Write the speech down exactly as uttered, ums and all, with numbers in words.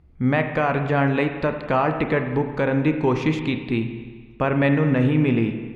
ਮੈਂ ਘਰ ਜਾਣ ਲਈ ਤਤਕਾਲ ਟਿਕਟ ਬੁੱਕ ਕਰਨ ਦੀ ਕੋਸ਼ਿਸ਼ ਕੀਤੀ ਪਰ ਮੈਨੂੰ ਨਹੀਂ ਮਿਲੀ।